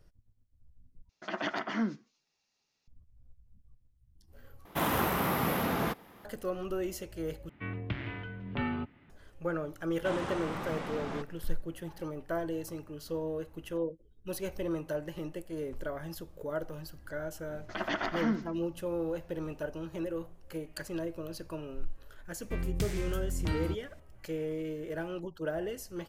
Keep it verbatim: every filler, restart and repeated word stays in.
Que todo el mundo dice que escucha. Bueno, a mí realmente me gusta de todo. Yo incluso escucho instrumentales, incluso escucho música experimental de gente que trabaja en sus cuartos, en sus casas. Me gusta mucho experimentar con géneros que casi nadie conoce, como hace poquito vi uno de Siberia que eran guturales